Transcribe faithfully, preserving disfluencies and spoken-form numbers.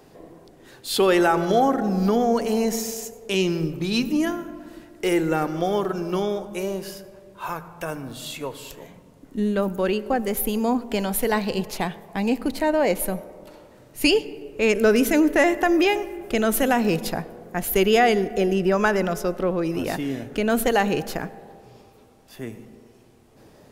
So, el amor no es envidia, el amor no es jactancioso. Los boricuas decimos que no se las echa. ¿Han escuchado eso? ¿Sí? Eh, ¿Lo dicen ustedes también? Que no se las echa. Sería el, el idioma de nosotros hoy día. Que no se las echa. Sí.